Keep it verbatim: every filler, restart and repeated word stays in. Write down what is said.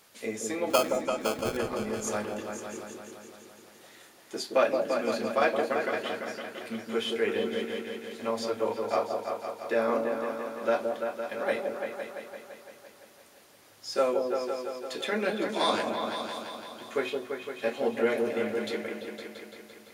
A single button is located on the inside of the device. This button moves in five different directions. It can be pushed straight in and also go up, down, left, and right. So, to turn the hoop on, you push and hold directly in between.